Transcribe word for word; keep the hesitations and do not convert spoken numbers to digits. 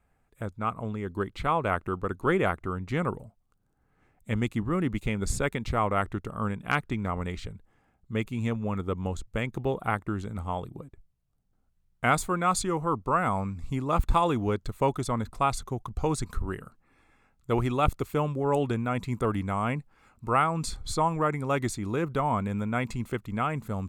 as not only a great child actor, but a great actor in general. And Mickey Rooney became the second child actor to earn an acting nomination, making him one of the most bankable actors in Hollywood. As for Ignacio Herb Brown, he left Hollywood to focus on his classical composing career. Though he left the film world in nineteen thirty-nine, Brown's songwriting legacy lived on in the nineteen fifty-nine film